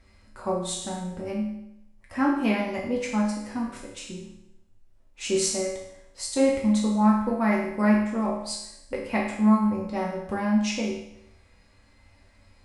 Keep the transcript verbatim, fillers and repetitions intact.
Coldstone, come here and let me try to comfort you, she said, stooping to wipe away the great drops that kept rolling down the brown cheek.